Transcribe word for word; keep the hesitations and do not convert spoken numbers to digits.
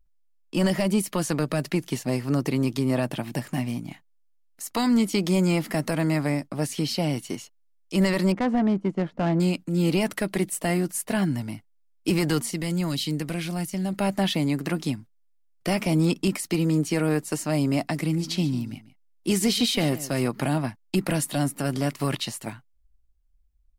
и находить способы подпитки своих внутренних генераторов вдохновения. Вспомните гениев, которыми вы восхищаетесь, и наверняка заметите, что они нередко предстают странными и ведут себя не очень доброжелательно по отношению к другим. Так они экспериментируют со своими ограничениями и защищают свое право и пространство для творчества.